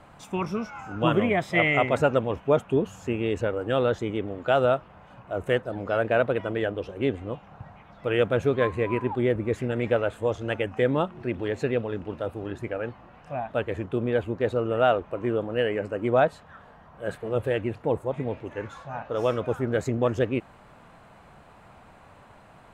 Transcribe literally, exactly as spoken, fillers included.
esforços, bueno, podria ser... Ha, ha passat a molts puestos, sigui Cerdanyola, sigui Montcada. De fet, a Montcada encara perquè també hi ha dos equips, no? Però jo penso que si aquí a Ripollet tingués una mica d'esforç en aquest tema, Ripollet seria molt important futbolísticament. Clar. Perquè si tu mires el que és el de dalt, per dir-ho de manera, i els d'aquí baix, es poden fer equips molt forts i molt potents. Clar. Però bueno, pots tindre cinc bons equips.